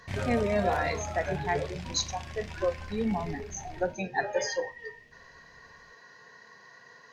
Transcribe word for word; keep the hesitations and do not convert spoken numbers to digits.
He realized that he had been distracted for a few moments, looking at the sword.